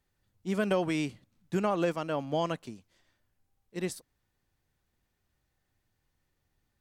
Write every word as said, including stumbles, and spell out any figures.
Even though we do not live under a monarchy, it is